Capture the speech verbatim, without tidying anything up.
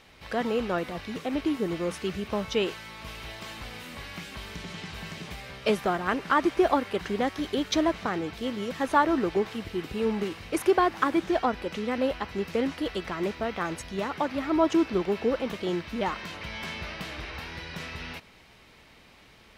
करने नोएडा की Amity university भी पहुंचे। इस दौरान आदित्य और कैटरीना की एक झलक पाने के लिए हजारों लोगों की भीड़ भी उमड़ी। इसके बाद आदित्य और कैटरीना ने अपनी फिल्म के एक गाने पर डांस किया और यहाँ मौजूद लोगों को एंटरटेन किया।